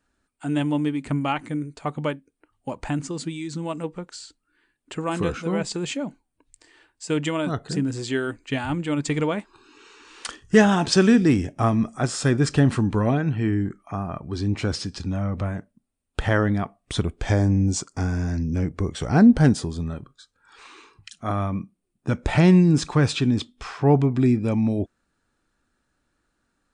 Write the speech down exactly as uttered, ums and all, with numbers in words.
and then we'll maybe come back and talk about what pencils we use and what notebooks to round out sure. the rest of the show. So do you want to, okay. seeing this is your jam, do you want to take it away? Yeah, absolutely. Um, as I say, this came from Brian, who uh, was interested to know about pairing up sort of pens and notebooks, and pencils and notebooks. Um, the pens question is probably the more